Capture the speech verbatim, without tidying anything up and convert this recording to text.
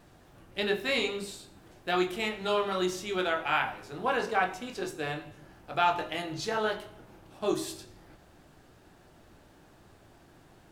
into things that we can't normally see with our eyes. And what does God teach us then about the angelic host?